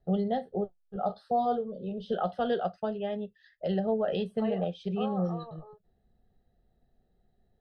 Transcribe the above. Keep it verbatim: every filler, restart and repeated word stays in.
والناس والاطفال، مش الاطفال الاطفال يعني، اللي هو ايه سن ايوه، اه العشرين اه وال... اه